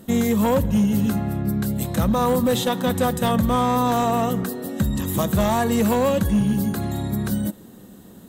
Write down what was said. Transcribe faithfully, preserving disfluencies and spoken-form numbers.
Ni hodi, ni kama umeshakata tamaa, tafadhali hodi.